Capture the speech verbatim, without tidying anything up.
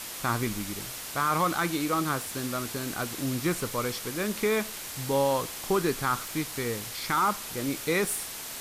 تحویل بگیره. به هر حال اگه ایران هستن و مثلا از اونجا سفارش بدن که با کد تخفیف شب یعنی اس